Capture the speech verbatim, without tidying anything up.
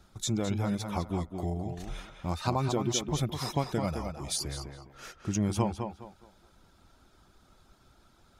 확진자를 향해서 가고 있고 어, 사망자도 십 퍼센트 후반대가 나오고 있어요. 그 중에서